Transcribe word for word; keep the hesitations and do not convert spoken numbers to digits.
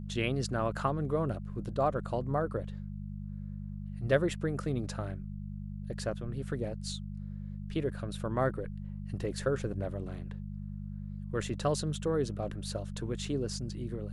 Jane is now a common grown-up with a daughter called Margaret. And every spring cleaning time, except when he forgets, Peter comes for Margaret and takes her to the Neverland, where she tells him stories about himself to which he listens eagerly.